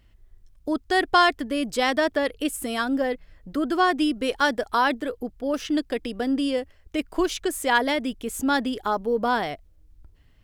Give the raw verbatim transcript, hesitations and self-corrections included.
उत्तर भारत दे जैदातर हिस्सें आंह्‌गर, दुधवा दी बे हद्द आर्द्र उपोष्ण कटिबंधीय ते खुश्क स्यालै दी किस्मा दी आबो ब्हा ऐ।